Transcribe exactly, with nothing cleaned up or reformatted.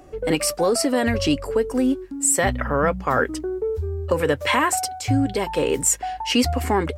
An explosive energy quickly set her apart. Over the past two decades, she's performed